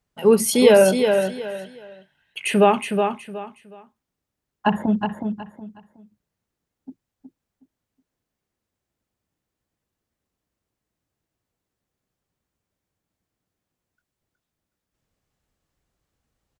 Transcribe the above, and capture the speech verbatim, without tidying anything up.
Aussi, heu, Aussi, heu, tu vois? tu vois? tu vois? tu vois? À fond, à fond, à fond, à fond.